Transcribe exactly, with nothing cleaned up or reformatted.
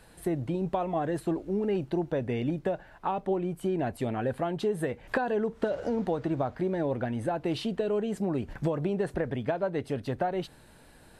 din palmaresul unei trupe de elită a Poliției Naționale franceze, care luptă împotriva crimei organizate și terorismului. Vorbim despre Brigada de Cercetare